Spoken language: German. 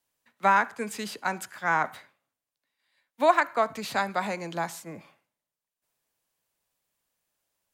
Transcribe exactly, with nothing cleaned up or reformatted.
wagten sich ans Grab. Wo hat Gott dich scheinbar hängen lassen?